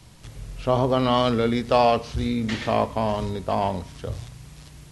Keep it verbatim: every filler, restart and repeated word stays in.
सहगना Lalita Shri विशाखान्वितांश्च